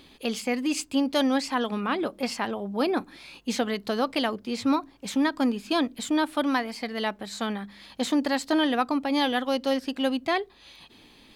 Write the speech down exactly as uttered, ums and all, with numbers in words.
El ser distinto no es algo malo, es algo bueno. Y sobre todo que el autismo es una condición, es una forma de ser de la persona. Es un trastorno que le va a acompañar a lo largo de todo el ciclo vital.